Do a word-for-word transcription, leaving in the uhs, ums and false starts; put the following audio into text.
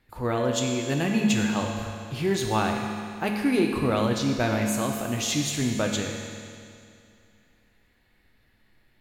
Queerology, then I need your help. Here's why. I create Queerology by myself on a shoestring budget.